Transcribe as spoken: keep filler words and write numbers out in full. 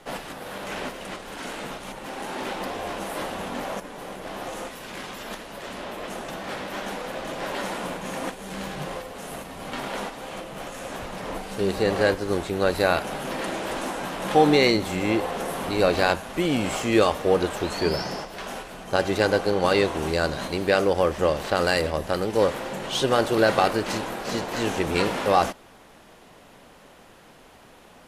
所以现在这种情况下，后面一局李晓霞必须要活着出去了。他就像他跟王月谷一样的，林彪落后的时候上来以后，他能够释放出来，把这技技技术水平，是吧？